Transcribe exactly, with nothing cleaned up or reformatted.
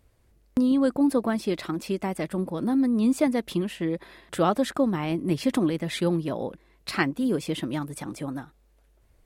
您因为工作关系长期待在中国，那么您现在平时主要的是购买哪些种类的食用油？产地有些什么样的讲究呢？